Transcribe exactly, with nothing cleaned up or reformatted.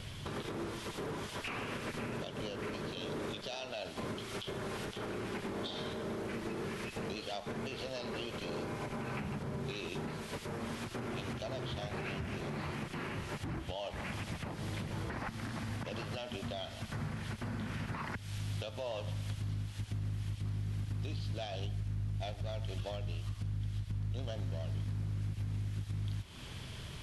Tapi yang ini bicara di application itu di interaction board that is not done. Suppose this life has got a body, human body.